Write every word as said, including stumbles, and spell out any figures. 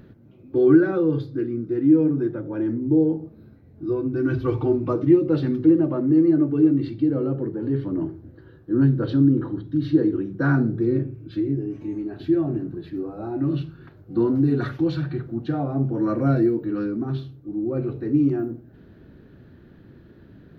poblados del interior de Tacuarembó, donde nuestros compatriotas en plena pandemia no podían ni siquiera hablar por teléfono, en una situación de injusticia irritante, ¿sí?, de discriminación entre ciudadanos, donde las cosas que escuchaban por la radio, que los demás uruguayos tenían,